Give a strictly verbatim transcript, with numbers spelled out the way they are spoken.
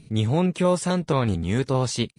日本共産党に入党し、